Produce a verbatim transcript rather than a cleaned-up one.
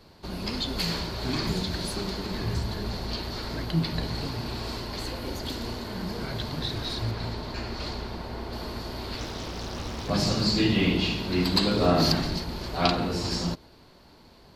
Passando o expediente, leitura da ata da sessão.